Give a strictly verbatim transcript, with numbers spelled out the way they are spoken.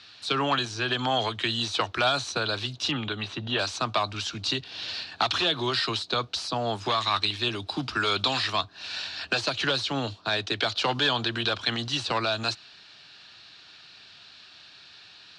Selon les éléments recueillis sur place, la victime domiciliée à Saint-Pardoux-Soutier a pris à gauche au stop sans voir arriver le couple d'Angevin. La circulation a été perturbée en début d'après-midi sur la nationale.